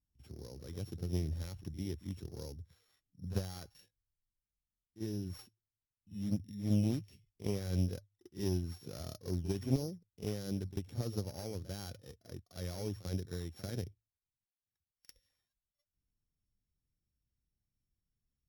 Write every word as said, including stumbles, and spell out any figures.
future world, I guess it doesn't even have to be a future world, that is un- unique and is uh, original, and because of all of that, I, I always find it very exciting.